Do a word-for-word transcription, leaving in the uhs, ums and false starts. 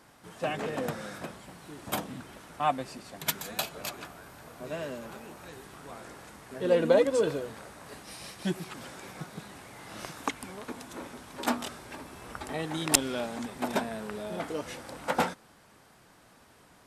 C'è anche... Ah beh sì, c'è anche... E l'airbag dove sei? È lì nel... nel...